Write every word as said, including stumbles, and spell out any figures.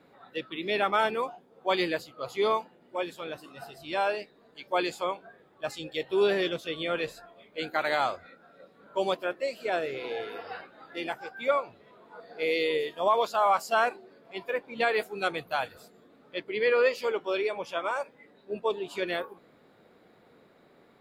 de primera mano cuál es la situación, cuáles son las necesidades y cuáles son las inquietudes de los señores encargados. Como estrategia de, de la gestión, eh, nos vamos a basar en tres pilares fundamentales. El primero de ellos lo podríamos llamar un posicionamiento